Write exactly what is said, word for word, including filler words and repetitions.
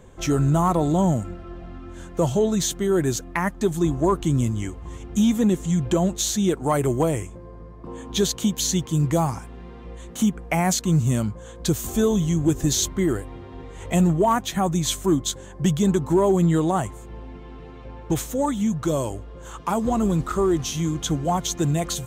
You're not alone. The Holy Spirit is actively working in you, even if you don't see it right away. Just keep seeking God. Keep asking Him to fill you with His Spirit, and watch how these fruits begin to grow in your life. Before you go, I want to encourage you to watch the next